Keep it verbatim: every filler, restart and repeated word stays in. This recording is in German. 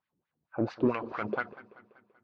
Hast du noch Kontakt?